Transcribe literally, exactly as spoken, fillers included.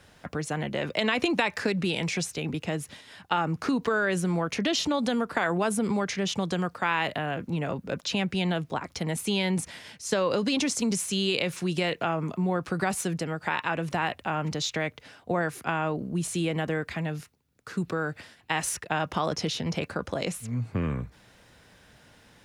representative. And I think that could be interesting because um, Cooper is a more traditional Democrat or was a more traditional Democrat, uh, you know, a champion of Black Tennesseans. So it'll be interesting to see if we get um, more progressive Democrat out of that um, district or if uh, we see another kind of Cooper-esque uh, politician take her place. Mm-hmm.